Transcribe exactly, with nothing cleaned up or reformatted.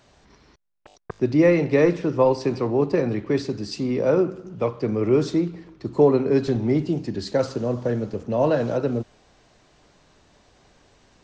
The D A engaged with Vaal Central Water and requested the C E O, Doctor Morusi, to call an urgent meeting to discuss the non-payment of NALA and other